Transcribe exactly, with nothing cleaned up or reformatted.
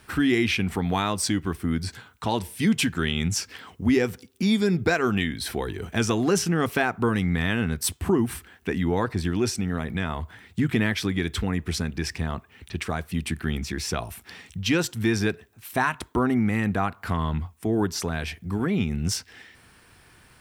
creation from Wild Superfoods called Future Greens, we have even better news for you. As a listener of Fat Burning Man, and it's proof that you are because you're listening right now, you can actually get a twenty percent discount to try Future Greens yourself. Just visit fatburningman.com forward slash greens